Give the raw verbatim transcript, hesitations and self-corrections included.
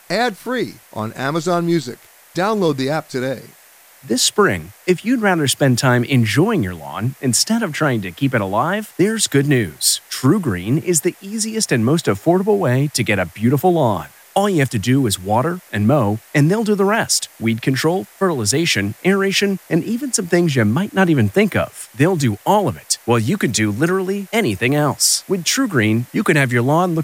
ad-free on Amazon Music. Download the app today. This spring, if you'd rather spend time enjoying your lawn instead of trying to keep it alive, there's good news. TruGreen is the easiest and most affordable way to get a beautiful lawn. All you have to do is water and mow, and they'll do the rest. Weed control, fertilization, aeration, and even some things you might not even think of. They'll do all of it, while you can do literally anything else. With TruGreen, you can have your lawn look